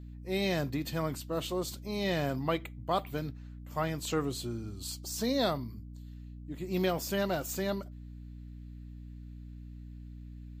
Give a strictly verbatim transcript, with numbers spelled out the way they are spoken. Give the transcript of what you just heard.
and Detailing Specialist, and Mike Botvin, Client Services. Sam, you can email Sam at sam